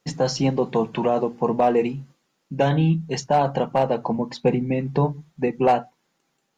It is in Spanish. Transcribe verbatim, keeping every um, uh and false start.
Está siendo torturado por Valerie, Dani está atrapada como experimento de Vlad.